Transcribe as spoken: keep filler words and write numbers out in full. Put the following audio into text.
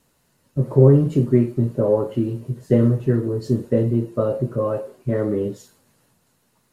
According to Greek mythology, hexameter was invented by the god Hermes.